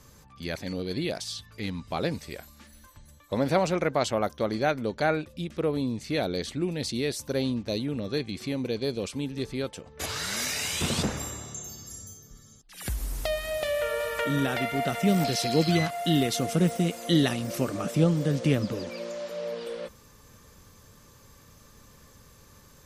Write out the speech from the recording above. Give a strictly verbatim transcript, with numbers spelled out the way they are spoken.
Y hace nueve días, en Palencia. Comenzamos el repaso a la actualidad local y provincial. Es lunes y es treinta y uno de diciembre de dos mil dieciocho. La Diputación de Segovia les ofrece la información del tiempo.